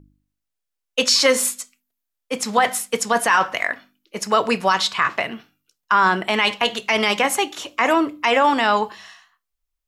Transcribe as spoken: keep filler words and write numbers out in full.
it's just, it's what's, it's what's out there. It's what we've watched happen. Um, and I, I, and I guess I, I don't, I don't know.